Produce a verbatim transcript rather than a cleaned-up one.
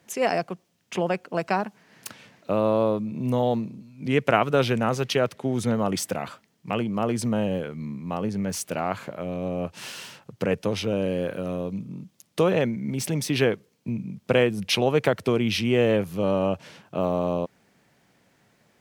aj ako človek, lekár? Uh, no, je pravda, že na začiatku sme mali strach. Mali, mali, sme, mali sme strach, uh, pretože uh, to je, myslím si, že pre človeka, ktorý žije v... Uh,